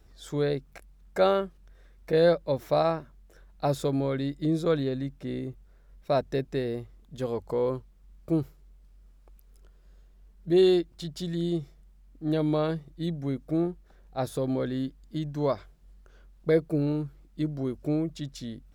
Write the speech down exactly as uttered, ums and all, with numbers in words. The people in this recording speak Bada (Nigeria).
Sueka ke ofa asomoli inzol like fa tete jokoko kʉ ɓe cicili yama ibuey kʉ asomoli idua kpekʉ ibuey kʉ cici